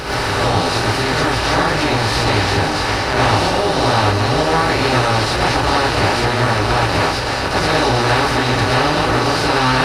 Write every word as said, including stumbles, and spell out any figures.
Available now for you to download or listen on